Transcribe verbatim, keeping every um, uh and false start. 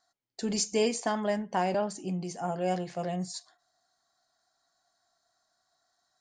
To this day, some land titles in this area reference